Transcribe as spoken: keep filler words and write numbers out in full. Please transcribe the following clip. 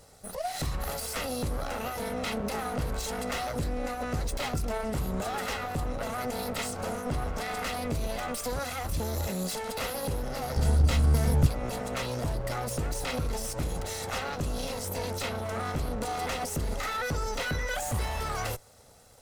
See you are running me down, but you never know much past my name or how I'm running. Just know I'm running it, I'm still half your age. Yeah, you never looking at me like I'm some sweet escape. Obvious that you're on me, but I said I will run myself.